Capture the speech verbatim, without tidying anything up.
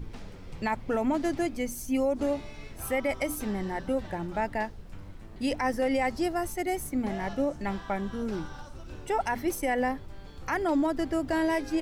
Nakplɔ mɔdodo dzesiwo ɖo se ɖe esime naɖo Gambaga. Yi azɔlia dzi va se ɖe esime naɖo Nankpanduri. Tso afi sia la, anɔ mɔdodo gã la dzi